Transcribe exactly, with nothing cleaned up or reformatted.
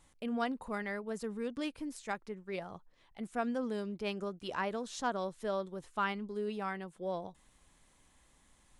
In one corner was a rudely constructed reel, and from the loom dangled the idle shuttle filled with fine blue yarn of wool.